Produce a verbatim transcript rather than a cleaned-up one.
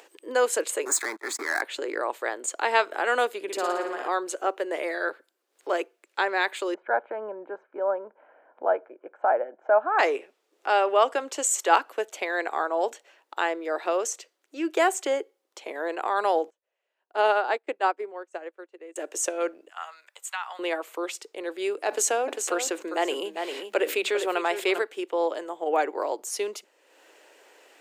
no such thing as strangers here, actually. You're all friends. I have, I don't know if you could tell, I have my arms up in the air. Like, I'm actually stretching and just feeling, like, excited. So, hi. Uh, welcome to Stuck with Taryn Arnold. I'm your host. You guessed it, Taryn Arnold. Uh, I could not be more excited for today's episode. Um, it's not only our first interview episode, episode first, of, first many, of many, but it features but it one features of my favorite one. people in the whole wide world. Soon to